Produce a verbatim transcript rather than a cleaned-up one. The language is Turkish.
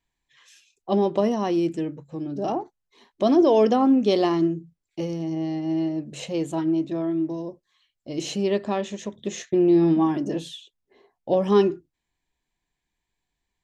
Ama bayağı iyidir bu konuda. Bana da oradan gelen eee, bir şey zannediyorum bu. E, şiire karşı çok düşkünlüğüm vardır. Orhan